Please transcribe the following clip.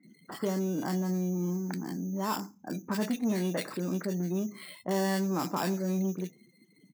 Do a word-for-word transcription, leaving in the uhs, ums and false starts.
hier an einem ja, Paradigmenwechsel unterliegen, ähm, vor allem so im Hinblick